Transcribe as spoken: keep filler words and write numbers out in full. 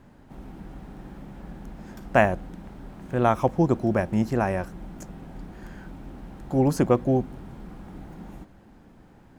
แต่เวลาเขาพูดกับกูแบบนี้ทีไรอะกูรู้สึกว่ากู